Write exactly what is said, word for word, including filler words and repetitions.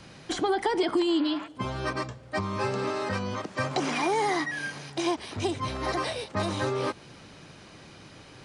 Молока для Куїні.